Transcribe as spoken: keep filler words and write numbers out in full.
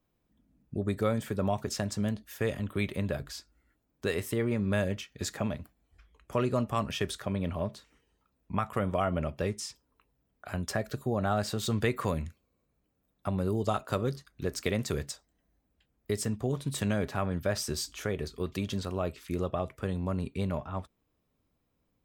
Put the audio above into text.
We'll be going through the market sentiment, fear and greed index. The Ethereum merge is coming. Polygon partnerships coming in hot. Macro environment updates. And technical analysis on Bitcoin. And with all that covered, let's get into it. It's important to note how investors, traders or degens alike feel about putting money in or out.